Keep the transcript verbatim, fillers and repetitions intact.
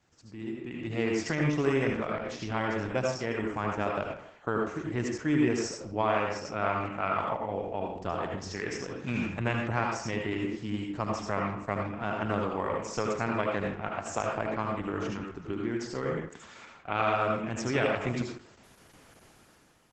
be, behaves strangely, and uh, she hires an investigator who finds out that her his previous wives um, uh, all, all died mysteriously, mm. and then perhaps maybe he comes from from uh, another world. So it's kind of like an, a sci-fi comedy version of the Bluebeard story. Um, and so yeah, I think just